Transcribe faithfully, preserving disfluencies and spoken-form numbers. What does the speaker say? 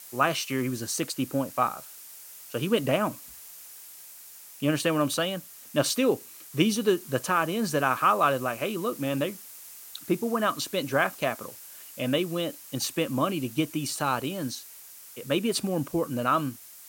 Last year, he was a sixty point five. So he went down. You understand what I'm saying? Now, still, these are the, the tight ends that I highlighted like, hey, look, man, they people went out and spent draft capital, and they went and spent money to get these tight ends. It, maybe it's more important that I'm